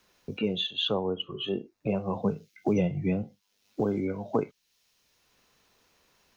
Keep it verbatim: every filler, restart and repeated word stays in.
电视社会组织联合会演员委员会。